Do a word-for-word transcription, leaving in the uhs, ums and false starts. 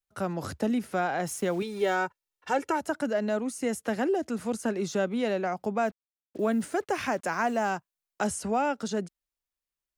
مختلفة آسيوية. هل تعتقد أن روسيا استغلت الفرصة الإيجابية للعقوبات وانفتحت على أسواق جديدة